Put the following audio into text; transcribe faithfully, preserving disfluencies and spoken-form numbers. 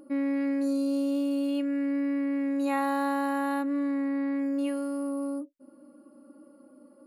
みんみゃんみゅ